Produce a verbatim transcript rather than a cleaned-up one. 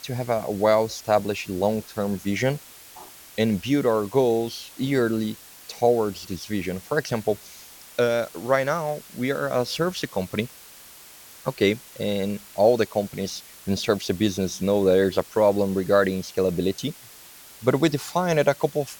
to have a well-established long-term vision and build our goals yearly towards this vision. For example, uh, right now we are a service company, okay, and all the companies in service business know that there's a problem regarding scalability, but we defined a couple of